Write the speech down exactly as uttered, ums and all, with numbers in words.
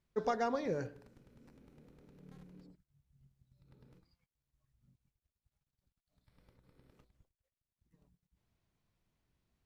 eu pagar amanhã.